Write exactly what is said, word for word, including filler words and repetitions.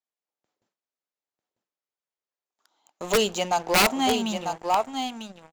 выйди на главное меню